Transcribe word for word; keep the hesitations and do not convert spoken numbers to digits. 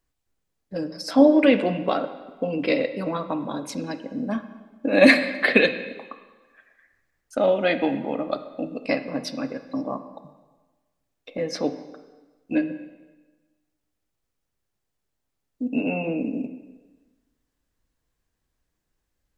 그 서울의 본, 본 게 영화관 마지막이었나? 네, 그래. 서울의 본 보러 갔던 게 마지막이었던 것 같고. 계속, 네. 음,